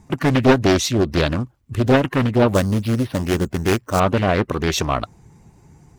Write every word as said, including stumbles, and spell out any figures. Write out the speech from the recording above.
ഭിതാർകനിക ദേശീയോദ്യാനം ഭിതാർകനിക വന്യജീവി സങ്കേതത്തിന്റെ കാതലായ പ്രദേശമാണ്.